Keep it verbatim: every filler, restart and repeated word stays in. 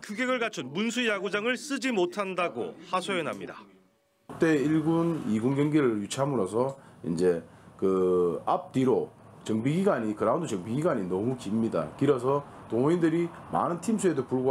규격을 갖춘 문수 야구장을 쓰지 못한다고 하소연합니다. 그때 일 군, 이 군 경기를 유치함으로써 이제 그 앞뒤로 정비 기간이 그라운드 정비 기간이 너무 깁니다. 길어서 동호인들이 많은 팀 수에도 불구하고